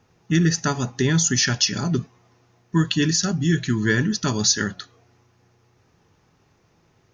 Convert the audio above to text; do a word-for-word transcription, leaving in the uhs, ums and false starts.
Ele estava tenso e chateado? porque ele sabia que o velho estava certo.